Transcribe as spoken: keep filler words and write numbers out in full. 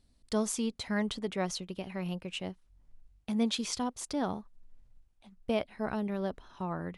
Dulcie turned to the dresser to get her handkerchief, and then she stopped still and bit her underlip hard.